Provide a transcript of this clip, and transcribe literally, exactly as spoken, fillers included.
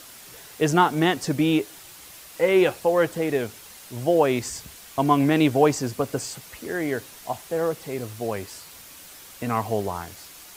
is not meant to be a authoritative voice among many voices, but the superior, authoritative voice in our whole lives.